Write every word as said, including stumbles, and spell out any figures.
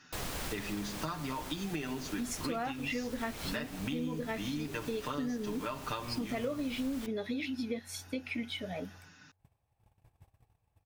If you start your emails with Histoire, géographie, démographie et économie sont à l'origine d'une riche diversité culturelle.